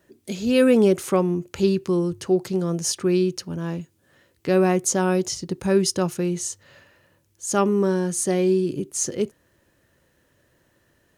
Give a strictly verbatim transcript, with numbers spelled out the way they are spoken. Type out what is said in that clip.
hearing it from people talking on the street when I go outside to the post office. Some uh, say it's it.